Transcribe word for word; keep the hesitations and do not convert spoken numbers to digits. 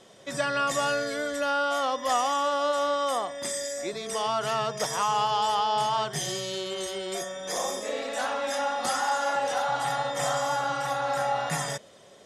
जनवल्लभ Girivardhari